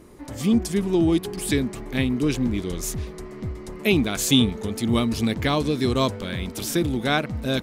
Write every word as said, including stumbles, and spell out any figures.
vinte vírgula oito por cento em dois mil e doze. Ainda assim, continuamos na cauda da Europa. Em terceiro lugar, a